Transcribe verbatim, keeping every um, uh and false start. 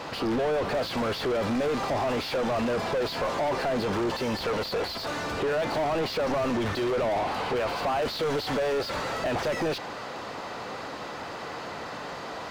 loyal customers who have made Klahanie Chevron their place for all kinds of routine services. Here at Klahanie Chevron, we do it all. We have five service bays and technicians